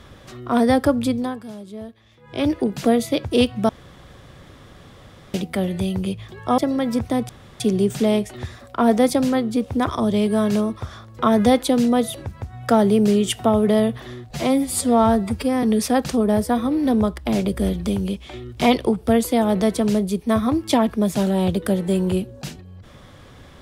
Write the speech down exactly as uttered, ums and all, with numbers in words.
आधा कप जितना गाजर एंड ऊपर से एक बार ऐड कर देंगे और चम्मच जितना चिली फ्लेक्स, आधा चम्मच जितना ओरेगानो, आधा चम्मच काली मिर्च पाउडर एंड स्वाद के अनुसार थोड़ा सा हम नमक ऐड कर देंगे एंड ऊपर से आधा चम्मच जितना हम चाट मसाला ऐड कर देंगे।